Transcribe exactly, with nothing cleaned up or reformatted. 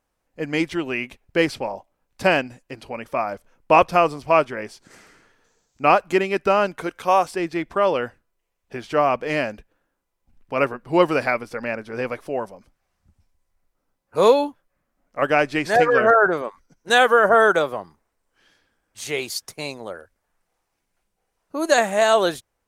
in Major League Baseball, ten and twenty-five. Bob Townsend's Padres, not getting it done could cost A J Preller his job and whatever whoever they have as their manager. They have like four of them. Who? Our guy Jace Never Tingler. Never heard of him. Never heard of him. Jace Tingler. Who the hell is